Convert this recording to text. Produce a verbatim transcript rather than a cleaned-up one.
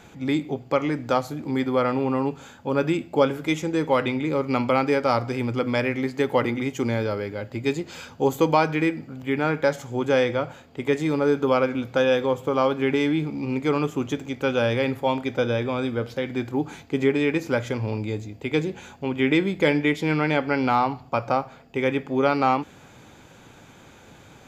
ਲਈ ਉੱਪਰਲੇ ਦਸ ਉਮੀਦਵਾਰਾਂ ਨੂੰ ਉਹਨਾਂ ਨੂੰ ਉਹਨਾਂ ਦੀ ਕੁਆਲੀਫਿਕੇਸ਼ਨ ਦੇ ਅਕੋਰਡਿੰਗਲੀ ਔਰ ਨੰਬਰਾਂ ਦੇ ਆਧਾਰ 'ਤੇ ਹੀ ਮਤਲਬ ਮੈਰਿਟ ਲਿਸਟ ਦੇ ਅਕੋਰਡਿੰਗਲੀ ਹੀ ਚੁਣਿਆ ਜਾਵੇਗਾ। ਠੀਕ ਹੈ ਜੀ। ਉਸ ਤੋਂ ਬਾਅਦ ਜਿਹੜੇ ਜਿਹਨਾਂ ਦਾ ਟੈਸਟ ਹੋ ਜਾਏਗਾ, ਠੀਕ ਹੈ ਜੀ, ਉਹਨਾਂ ਦੇ ਦੁਬਾਰਾ ਲਿੱਤਾ ਜਾਏਗਾ। ਉਸ ਤੋਂ ਇਲਾਵਾ ਜਿਹੜੇ ਵੀ ਕਿ ਉਹਨਾਂ ਨੂੰ ਸੂਚਿਤ ਕੀਤਾ ਜਾਏਗਾ, ਇਨਫੋਰਮ ਕੀਤਾ ਜਾਏਗਾ ਉਹਨਾਂ ਦੀ ਵੈਬਸਾਈਟ ਦੇ ਥਰੂ ਕਿ ਜਿਹੜੇ ਜਿਹੜੇ ਸਿਲੈਕਸ਼ਨ ਹੋਣਗੇ ਜੀ। ਠੀਕ ਹੈ ਜੀ। ਹੁਣ ਜਿਹੜੇ ਵੀ ਕੈਂਡੀਡੇਟਸ ਨੇ ਉਹਨਾਂ ਨੇ ਆਪਣਾ ਨਾਮ, ਪਤਾ, ਠੀਕ ਹੈ ਜੀ, ਪੂਰਾ ਨਾਮ